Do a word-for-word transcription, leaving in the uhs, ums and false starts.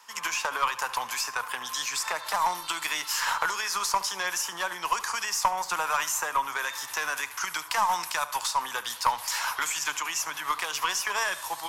de chaleur est attendue cet après-midi jusqu'à quarante degrés. Le réseau Sentinelle signale une recrudescence de la varicelle en Nouvelle-Aquitaine avec plus de quarante cas pour cent mille habitants. L'Office de tourisme du Bocage-Bressuiret propose